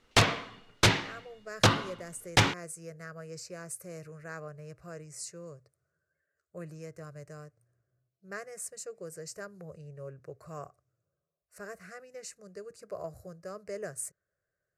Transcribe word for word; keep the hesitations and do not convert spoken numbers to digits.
همون وقتی یه دسته تعزیه نمایشی از تهران روانه پاریس شد. اولی ادامه داد: من اسمشو گذاشتم معین البکا. فقط همینش مونده بود که با آخوندان بلاسه.